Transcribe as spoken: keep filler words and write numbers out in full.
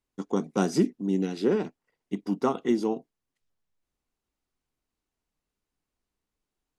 de quoi basique, ménagère, et pourtant, ils ont